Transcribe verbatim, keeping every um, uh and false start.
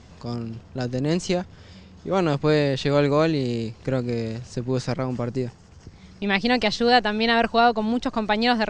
con la tenencia. Y bueno, después llegó el gol y creo que se pudo cerrar un partido. Me imagino que ayuda también haber jugado con muchos compañeros de